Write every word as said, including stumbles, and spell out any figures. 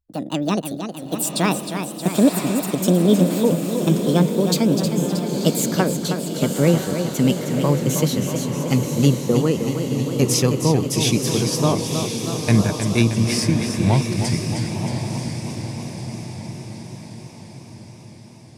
The reality, its drive, the commitment to continue moving forward and beyond all challenges, its courage, the bravery to make bold decisions and lead the way. It's your goal to shoot for the stars, and that's A B C Marketing.